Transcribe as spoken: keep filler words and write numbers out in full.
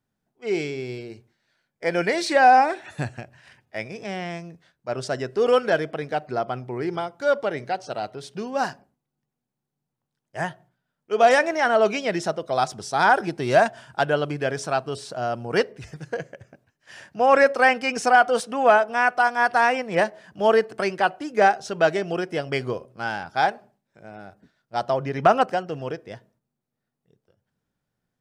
Wih, Indonesia eng-eng baru saja turun dari peringkat delapan puluh lima ke peringkat seratus dua. Ya, lu bayangin nih analoginya di satu kelas besar gitu ya, ada lebih dari seratus uh, murid gitu. Murid ranking seratus dua ngata-ngatain ya, murid peringkat tiga sebagai murid yang bego. Nah kan, nggak tahu diri banget kan tuh murid ya.